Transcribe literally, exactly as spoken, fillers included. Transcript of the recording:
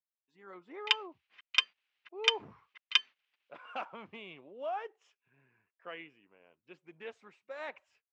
Zero zero. Woo. I mean, what? Crazy, man. Just the disrespect.